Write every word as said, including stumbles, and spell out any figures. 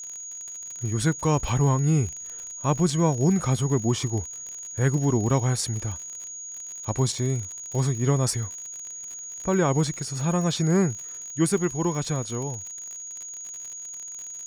요셉과 바로왕이 아버지와 온 가족을 모시고 애굽으로 오라고 하였습니다. 아버지, 어서 일어나세요. 빨리 아버지께서 사랑하시는 요셉을 보러 가셔야죠.